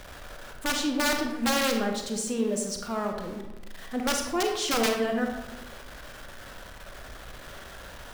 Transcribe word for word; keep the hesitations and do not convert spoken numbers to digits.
for she wanted very much to see Missus Carleton, and was quite sure that her